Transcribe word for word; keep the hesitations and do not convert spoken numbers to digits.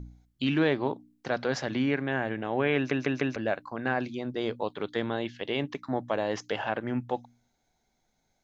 Y luego trato de salirme, a dar una vuelta, el- el- el- hablar con alguien de otro tema diferente, como para despejarme un poco